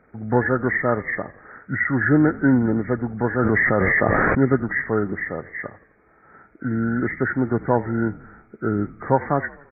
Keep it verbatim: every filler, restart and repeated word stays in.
Bożego serca i służymy innym według Bożego serca, nie według swojego serca. I jesteśmy gotowi kochać